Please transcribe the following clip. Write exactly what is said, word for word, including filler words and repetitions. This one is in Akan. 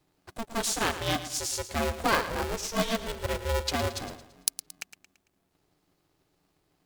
akokɔsradeɛ sisikanko a n'ahosuo yɛ bibire ne nkyɛnkyɛn.